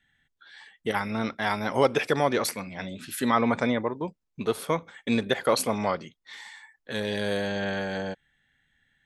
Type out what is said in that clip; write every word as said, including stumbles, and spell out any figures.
يعني أنا- يعني هو الضحك معدي اصلا، يعني في في معلومه تانية برضو نضيفها، ان الضحك اصلا معدي.